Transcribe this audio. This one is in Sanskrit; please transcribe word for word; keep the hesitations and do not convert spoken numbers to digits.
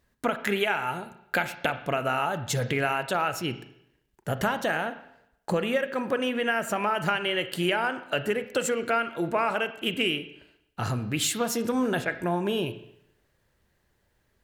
प्रक्रिया कष्टप्रदा जटिला च आसीत्। तथा च कोरियर् कम्पनी विना समाधानेन कियान् अतिरिक्तशुल्कान् उपाहरत् इति अहं विश्वसितुं न शक्नोमि।